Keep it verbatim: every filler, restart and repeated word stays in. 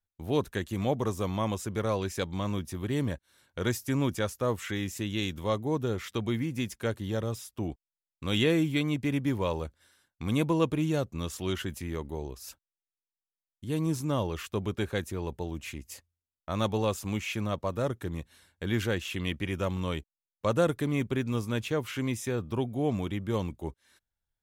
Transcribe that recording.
Вот каким образом мама собиралась обмануть время, растянуть оставшиеся ей два года, чтобы видеть, как я расту. Но я ее не перебивала. Мне было приятно слышать ее голос. «Я не знала, что бы ты хотела получить». Она была смущена подарками, лежащими передо мной, подарками, предназначавшимися другому ребенку.